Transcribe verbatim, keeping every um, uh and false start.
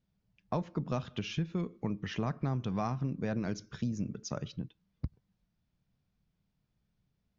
Aufgebrachte Schiffe und beschlagnahmte Waren werden als Prisen bezeichnet.